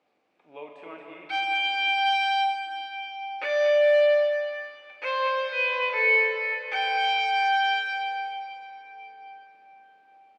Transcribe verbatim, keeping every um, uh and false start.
Low two on E.